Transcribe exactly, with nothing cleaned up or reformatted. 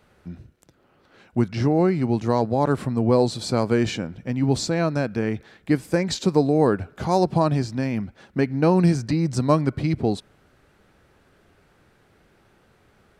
With joy you will draw water from the wells of salvation, and you will say on that day, give thanks to the Lord, call upon his name, make known his deeds among the peoples.